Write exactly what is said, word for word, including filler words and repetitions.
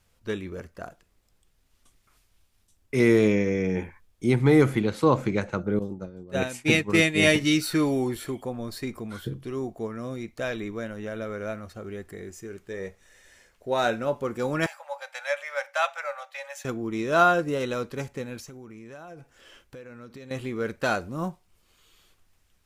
de libertad? Eh, y es medio filosófica esta pregunta, me parece, También tiene porque allí su, su como sí, como su truco, ¿no? Y tal, y bueno, ya la verdad no sabría qué decirte cuál, ¿no? Porque una es como que tener libertad, pero no tienes seguridad, y ahí la otra es tener seguridad, pero no tienes libertad, ¿no?